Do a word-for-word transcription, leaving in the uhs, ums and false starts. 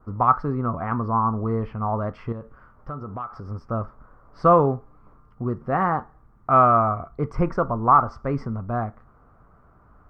boxes, you know, Amazon, Wish, and all that shit. Tons of boxes and stuff. So, with that, uh, it takes up a lot of space in the back.